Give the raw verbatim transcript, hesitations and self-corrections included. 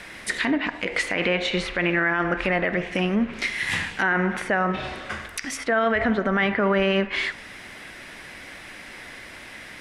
kind of excited. She's running around looking at everything. Um, so stove, it comes with a microwave.